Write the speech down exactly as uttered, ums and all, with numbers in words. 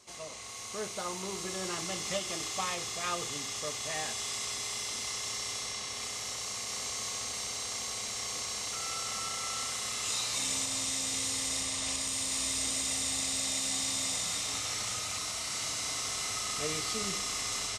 So first I'll move it in. I've been taking five thousandths per pass. Now you see,